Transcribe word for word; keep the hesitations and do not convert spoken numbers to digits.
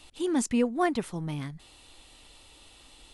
He must be a wonderful man.